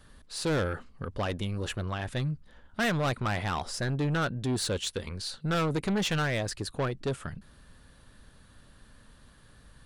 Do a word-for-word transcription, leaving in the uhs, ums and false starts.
"Sir," replied the Englishman, laughing, "I am like my house, and do not do such things. No, the commission I ask is quite different."